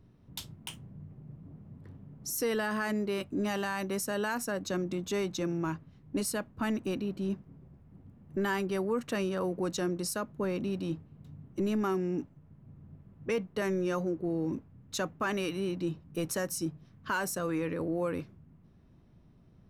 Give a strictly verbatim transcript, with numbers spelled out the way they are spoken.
Sela hande nyalande salasa jamdi joy jemma ni sappan e ɗiɗi nange wurtan yahugo jamdi sappo e ɗiɗi ni man beddan yahugo chappan e ɗiɗi e tati ha sawere wore.